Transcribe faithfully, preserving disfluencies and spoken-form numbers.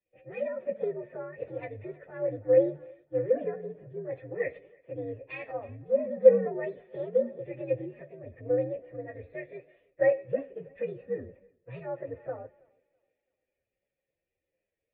Right off the table saw, if you have a good quality blade, you really don't need to do much work to these at all. Maybe give them a light sanding if you're going to do something like gluing it to another surface, but this is pretty smooth right off of the saw.